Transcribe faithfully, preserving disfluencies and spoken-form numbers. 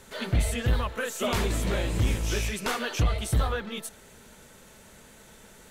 Iby si nemá predtým. Sami sme nič. Bez významné články stavebníc.